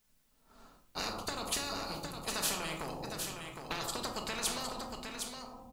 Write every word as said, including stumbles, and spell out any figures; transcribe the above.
Τώρα πια ήταν φυσιολογικό. Αυτό το αποτέλεσμα